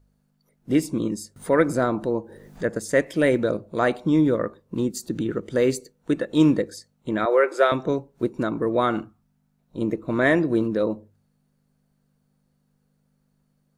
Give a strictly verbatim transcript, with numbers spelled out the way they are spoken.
This means, for example, that a set label like New York needs to be replaced with an index, in our example with number one. In the command window,